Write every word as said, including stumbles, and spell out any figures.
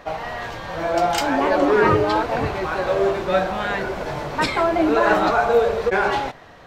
Bắt tôi lên ba.